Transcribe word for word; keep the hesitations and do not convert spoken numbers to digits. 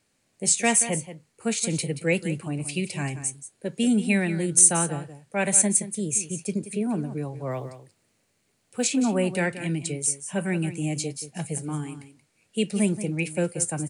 The stress had pushed him to the breaking point a few times, but being here in Lude's saga brought a sense of peace he didn't feel in the real world. Pushing away dark images hovering at the edges of his mind, he blinked and refocused on the